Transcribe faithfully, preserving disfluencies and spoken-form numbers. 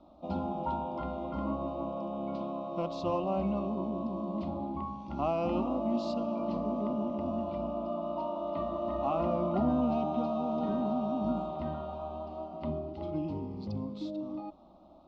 That's all I know. I love you so. I won't let go. Please don't stop.